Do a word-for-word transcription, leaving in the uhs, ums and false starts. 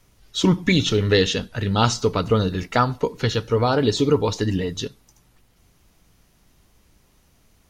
Sulpicio, invece, rimasto padrone del campo, fece approvare le sue proposte di legge.